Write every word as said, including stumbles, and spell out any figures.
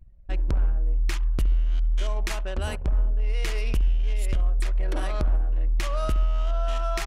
like Miley. Don't pop it like Miley. Yeah. Start talking like Miley. Oh.